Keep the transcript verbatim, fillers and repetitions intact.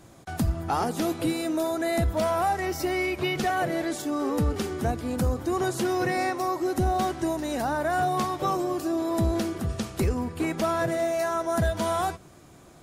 আজও কি মনে পড়ে সেই গিটারের সুর, নাকি নতুন সুরে মুগ্ধ তুমি হারাও বহুদূর? কেউ কি পারে আমার মত